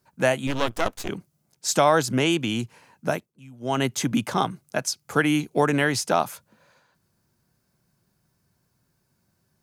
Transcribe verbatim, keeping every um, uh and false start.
that you looked up to, stars maybe that you wanted to become. That's pretty ordinary stuff.